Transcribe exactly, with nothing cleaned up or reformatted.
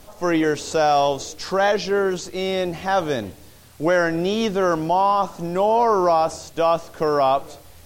for yourselves treasures in heaven, where neither moth nor rust doth corrupt,